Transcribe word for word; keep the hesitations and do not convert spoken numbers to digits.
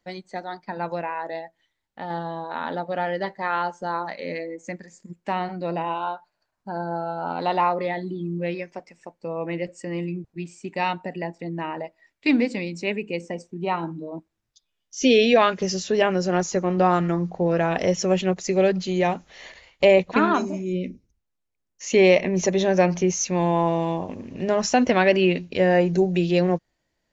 ho iniziato anche a lavorare, eh, a lavorare da casa, e sempre sfruttando la, eh, la laurea in lingue. Io infatti ho fatto mediazione linguistica per la triennale. Tu invece mi dicevi che stai studiando. Sì, io anche sto studiando, sono al secondo anno ancora e sto facendo psicologia e Ah, beh, quindi sì, mi sta piacendo tantissimo, nonostante magari eh, i dubbi che uno